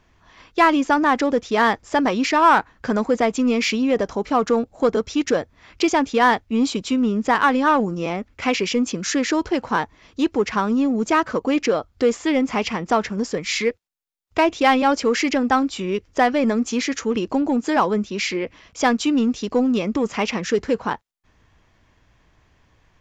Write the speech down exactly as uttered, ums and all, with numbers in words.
亚利桑那州的提案三百一十二可能会在今年十一月的投票中获得批准。这项提案允许居民在二零二五年开始申请税收退款，以补偿因无家可归者对私人财产造成的损失。该提案要求市政当局在未能及时处理公共滋扰问题时，向居民提供年度财产税退款。